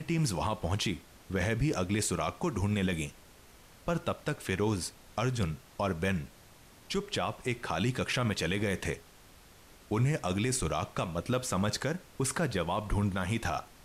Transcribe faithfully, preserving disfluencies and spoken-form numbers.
Teams वहां पहुंची वह भी अगले सुराग को ढूंढने लगी, पर तब तक फिरोज, अर्जुन और बेन चुपचाप एक खाली कक्षा में चले गए थे। उन्हें अगले सुराग का मतलब समझकर उसका जवाब ढूंढना ही था।